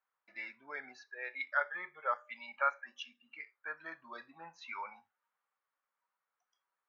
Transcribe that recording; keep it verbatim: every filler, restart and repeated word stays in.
dei due emisferi avrebbero affinità specifiche per le due dimensioni.